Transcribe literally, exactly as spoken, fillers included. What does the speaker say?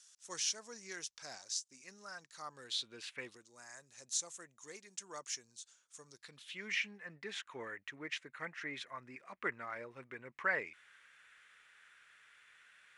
For several years past, the inland commerce of this favored land had suffered great interruptions from the confusion and discord to which the countries on the Upper Nile have been a prey.